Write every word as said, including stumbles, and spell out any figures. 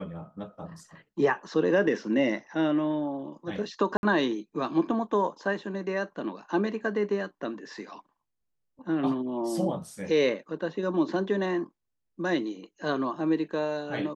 にはなったんですか？いや、それがですね、あの、はい、私と家内はもともと最初に出会ったのがアメリカで出会ったんですよ。あの、あ、そうなんですね。ええ、私がもうさんじゅうねんまえにあのアメリカの